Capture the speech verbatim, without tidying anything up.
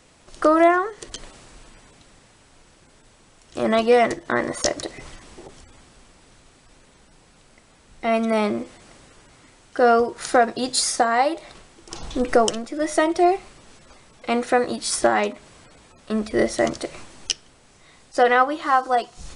go down, and again on the center, and then go from each side and go into the center, and from each side into the center. So now we have like